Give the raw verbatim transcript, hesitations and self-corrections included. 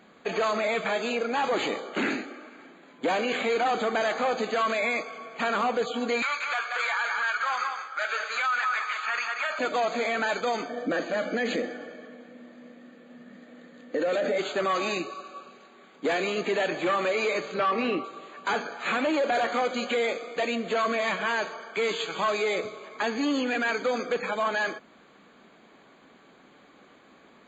جامعه فقیر نباشه، یعنی خیرات و برکات جامعه تنها به سود یک دسته از مردم و به زیان اکثریت قاطع مردم مصرف نشه. عدالت اجتماعی یعنی اینکه در جامعه اسلامی از همه برکاتی که در این جامعه هست قشرهای عظیم مردم بتوانند